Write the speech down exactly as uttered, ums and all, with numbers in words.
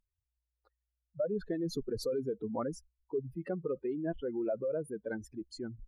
Varios genes supresores de tumores codifican proteínas reguladoras de transcripción.